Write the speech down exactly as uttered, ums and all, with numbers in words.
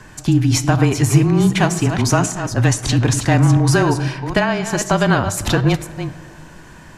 Výstavy Zimní čas je tu zas ve Stříbrském muzeu, která je sestavena z předmětů